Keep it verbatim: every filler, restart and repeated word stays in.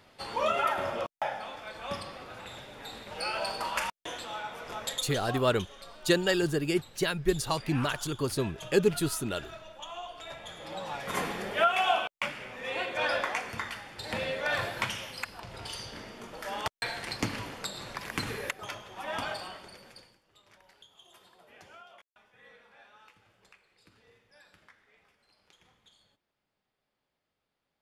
వచ్చే ఆదివారం చెన్నైలో జరిగే ఛాంపియన్స్ హాకీ మ్యాచ్ల కోసం ఎదురుచూస్తున్నాను.